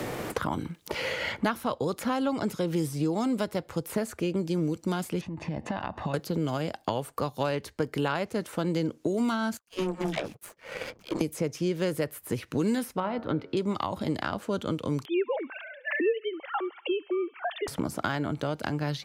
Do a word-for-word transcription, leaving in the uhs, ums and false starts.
trauen. Nach Verurteilung und Revision wird der Prozess gegen die mutmaßlichen Täter ab heute neu aufgerollt, begleitet von den Omas gegen Rechts. Die Initiative setzt sich bundesweit und eben auch in Erfurt und Umgebung für den Kampf gegen Rassismus ein und dort engagiert